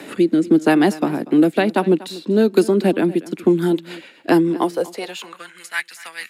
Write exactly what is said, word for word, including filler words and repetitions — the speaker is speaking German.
zufrieden ist mit seinem Essverhalten oder vielleicht auch mit ne, Gesundheit irgendwie zu tun hat, ähm, aus ästhetischen Gründen sagt, es sorry,